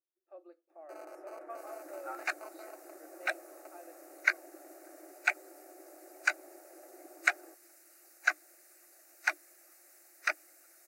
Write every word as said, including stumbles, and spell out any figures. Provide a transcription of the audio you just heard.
public parks. Some of our outdoors remain private control.